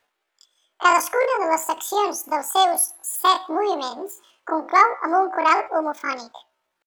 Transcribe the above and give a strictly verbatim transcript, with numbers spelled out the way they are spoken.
Cadascuna de les seccions dels seus set moviments conclou amb un coral homofònic.